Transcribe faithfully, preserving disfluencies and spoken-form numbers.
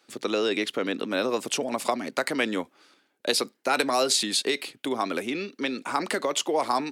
for der lavede jeg ikke eksperimentet, men allerede for toerne fremad, der kan man jo, altså, der er det meget cis, ikke? Du, ham eller hende, men ham kan godt score ham,